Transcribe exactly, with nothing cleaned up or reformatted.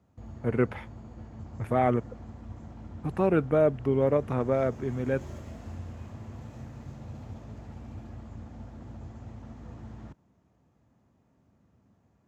الربح. فعلا. فطارت بقى بدولاراتها بقى بايميلات.